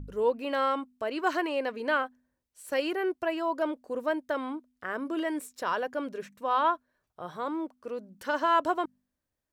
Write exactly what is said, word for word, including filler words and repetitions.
रोगिणां परिवहनेन विना सैरन्प्रयोगं कुर्वन्तं आम्ब्युलेन्स् चालकं दृष्ट्वा अहं क्रुद्धः अभवम्।